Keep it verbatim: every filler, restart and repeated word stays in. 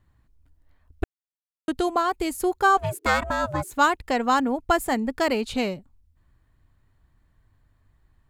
ઋતુમાં તે સૂકા વિસ્તારમાં વસવાટ કરવાનું પસંદ કરે છે.